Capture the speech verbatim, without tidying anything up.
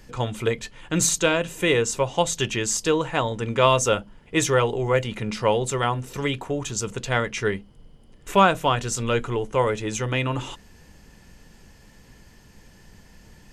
conflict and stirred fears for hostages still held in Gaza. Israel already controls around three quarters of the territory. Firefighters and local authorities remain on